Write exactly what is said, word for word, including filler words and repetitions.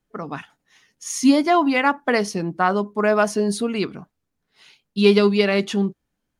probar. Si ella hubiera presentado pruebas en su libro y ella hubiera hecho un